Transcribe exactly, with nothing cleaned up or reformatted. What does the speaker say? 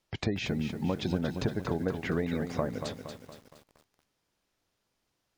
Much as in a typical Mediterranean climate.